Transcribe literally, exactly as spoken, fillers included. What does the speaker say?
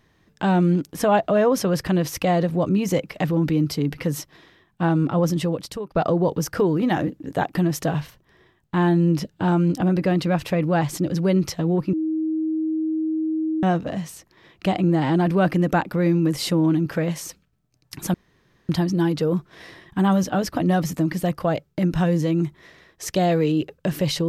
Um, so I, I also was kind of scared of what music everyone would be into because um, I wasn't sure what to talk about or what was cool, you know, that kind of stuff. And um, I remember going to Rough Trade West and it was winter, walking nervous, getting there. And I'd work in the back room with Sean and Chris, sometimes Nigel. And I was I was quite nervous with them because they're quite imposing, scary officials.